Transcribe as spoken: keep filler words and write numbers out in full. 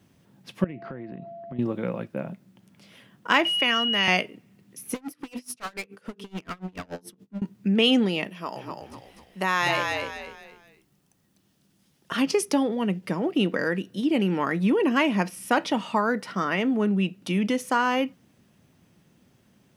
It's pretty crazy when you look at it like that. I've found that since we've started cooking our meals mainly at home, that I just don't want to go anywhere to eat anymore. You and I have such a hard time when we do decide